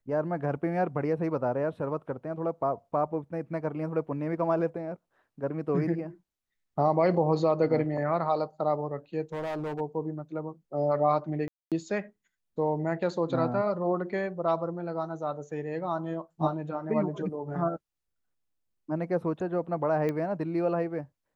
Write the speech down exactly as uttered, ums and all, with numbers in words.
यार मैं घर पे हूँ यार, बढ़िया सही बता रहे हैं यार, शरबत करते हैं थोड़ा, पाप पाप इतने इतने कर लिए हैं, थोड़े पुण्य भी कमा लेते हैं यार। गर्मी तो हो ही रही है। हाँ भाई, बहुत ज्यादा गर्मी है हाँ। यार, हालत खराब हो रखी है। थोड़ा लोगों को भी मतलब अ, राहत मिलेगी इससे। तो मैं क्या सोच रहा हाँ था, रोड के बराबर में लगाना ज्यादा सही रहेगा, आने हाँ। आने जाने भाई वाले वो जो लोग हैं। हाँ, मैंने क्या सोचा, जो अपना बड़ा हाईवे है ना, दिल्ली वाला हाईवे,